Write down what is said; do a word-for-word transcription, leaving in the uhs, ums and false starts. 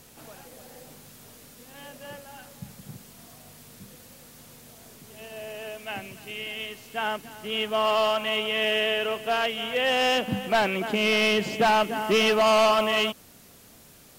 من کیستم دیوانه رقیه، من کیستم دیوانه